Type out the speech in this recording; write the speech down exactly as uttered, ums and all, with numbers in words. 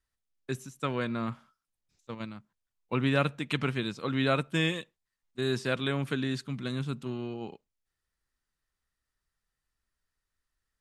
Este está bueno. Está bueno. Olvidarte, ¿qué prefieres? ¿Olvidarte de desearle un feliz cumpleaños a tu